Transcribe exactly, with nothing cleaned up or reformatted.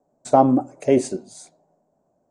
some cases.